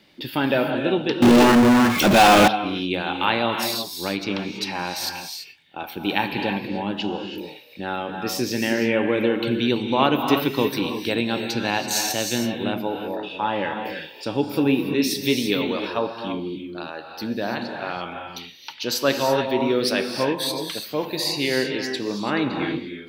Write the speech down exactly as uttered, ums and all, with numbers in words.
To find out a little bit more about the uh, I E L T S writing task uh, for the academic module. Now, this is an area where there can be a lot of difficulty getting up to that seven level or higher. So hopefully this video will help you uh, do that. Um, just like all the videos I post, the focus here is to remind you